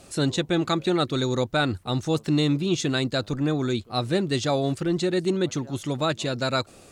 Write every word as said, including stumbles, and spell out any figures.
Să începem campionatul european. Am fost neînvinși înaintea turneului. Avem deja o înfrângere din meciul cu Slovacia, dar